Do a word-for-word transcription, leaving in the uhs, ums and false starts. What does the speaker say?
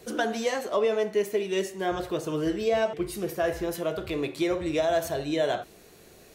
Pandillas, obviamente este video es nada más cuando estamos de día. Puchis me estaba diciendo hace rato que me quiere obligar a salir a la...